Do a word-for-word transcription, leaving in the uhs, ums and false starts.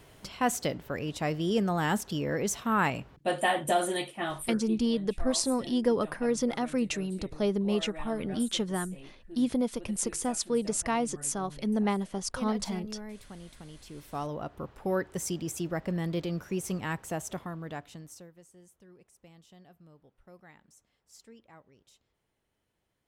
tested for H I V in the last year is high. But that doesn't account for And indeed, the personal ego occurs in every dream to play the major part in each of them, even if it can successfully disguise itself in the manifest content. In a January twenty twenty-two follow-up report, the C D C recommended increasing access to harm reduction services through expansion of mobile programs, street outreach,